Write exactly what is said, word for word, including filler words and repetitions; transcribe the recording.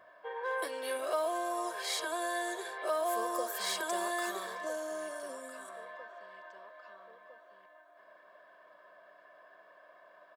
And your ocean, ocean blue.